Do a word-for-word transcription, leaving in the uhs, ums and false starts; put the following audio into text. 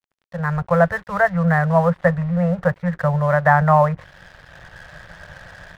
con l'apertura di un nuovo stabilimento a circa un'ora da noi.